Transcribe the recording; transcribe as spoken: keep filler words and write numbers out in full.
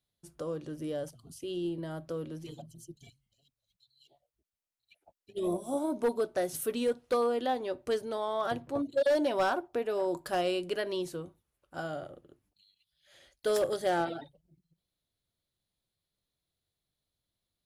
todos los días cocina, todos los días necesita. No, Bogotá es frío todo el año, pues no al punto de nevar, pero cae granizo. Ah, todo, o sea,